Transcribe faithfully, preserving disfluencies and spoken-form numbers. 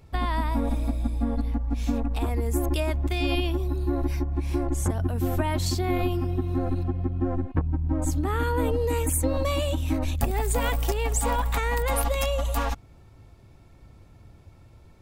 And it's getting so refreshing, smiling next to me, 'cause I keep so endlessly